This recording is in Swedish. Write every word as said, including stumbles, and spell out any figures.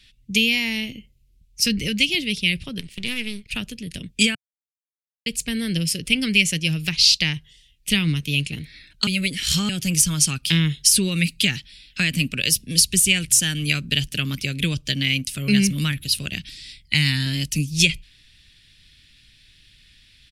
det, så, och det kanske vi kan göra i podden, för det har vi pratat lite om. Ja. Det är lite spännande. Och så, tänk om det är så att jag har värsta traumat egentligen. Ja, jag tänker samma sak. Uh. Så mycket har jag tänkt på det. Speciellt sen jag berättade om att jag gråter när jag inte får orgasm mm. och Marcus får det. Uh, jag tänkte jätte